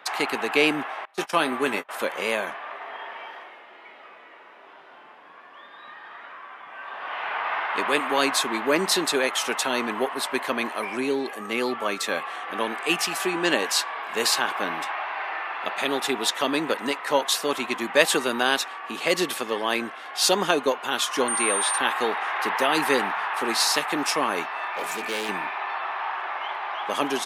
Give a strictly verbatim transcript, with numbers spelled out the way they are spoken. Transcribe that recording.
kick of the game to try and win it for Ayr. It went wide, so we went into extra time in what was becoming a real nail-biter, and on eighty-three minutes, this happened. A penalty was coming, but Nick Cox thought he could do better than that. He headed for the line, somehow got past John Dalziel's tackle to dive in for his second try of the game. The Hundreds